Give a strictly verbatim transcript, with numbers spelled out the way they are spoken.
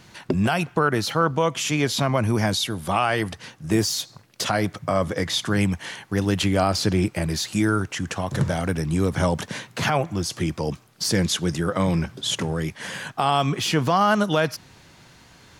Nightbird is her book. She is someone who has survived this type of extreme religiosity and is here to talk about it. And you have helped countless people since with your own story. Um, Siobhan, let's